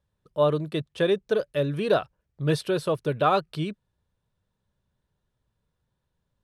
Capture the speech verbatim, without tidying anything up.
और उनके चरित्र Elvira, mistress of the dark की